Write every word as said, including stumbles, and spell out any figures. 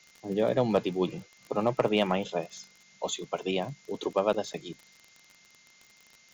Allò era un batibull, però no perdia mai res; o si ho perdia, ho trobava de seguit.